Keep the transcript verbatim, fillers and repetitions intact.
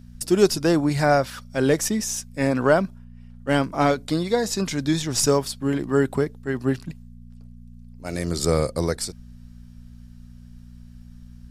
Studio today we have Alexis and Ram. Ram, uh, can you guys introduce yourselves really very quick, very briefly? My name is uh, Alexis.